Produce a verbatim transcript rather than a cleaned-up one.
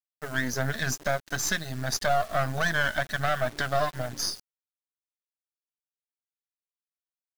The reason is that the city missed out on later economic developments.